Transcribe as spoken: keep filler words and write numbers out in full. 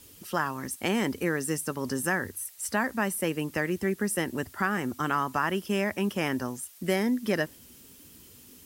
flowers, and irresistible desserts. Start by saving thirty-three percent with Prime on all body care and candles. Then get a